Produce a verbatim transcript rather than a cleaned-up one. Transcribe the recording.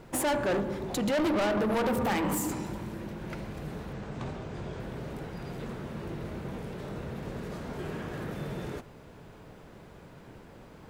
circle to deliver the vote of thanks.